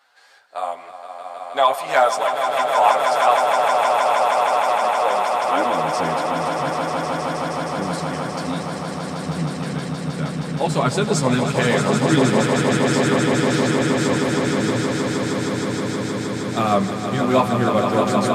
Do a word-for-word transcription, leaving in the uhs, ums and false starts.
Um, now, if he has like a lot of his health, I don't say it's almost guaranteed. Also, I said this on M K, and I was really. Um, you know, we often hear about drugs.